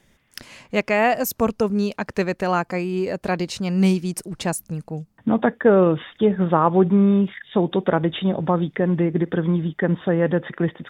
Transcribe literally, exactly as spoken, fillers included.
Jaké sportovní aktivity lákají tradičně nejvíc účastníků? No tak z těch závodních jsou to tradičně oba víkendy, kdy první víkend se jede cyklistický